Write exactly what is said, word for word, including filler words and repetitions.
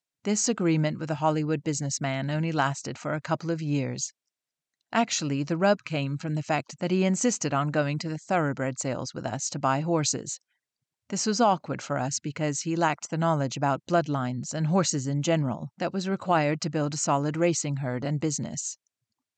This agreement with the Hollywood businessman only lasted for a couple of years. Actually, the rub came from the fact that he insisted on going to the thoroughbred sales with us to buy horses. This was awkward for us because he lacked the knowledge about bloodlines and horses in general that was required to build a solid racing herd and business.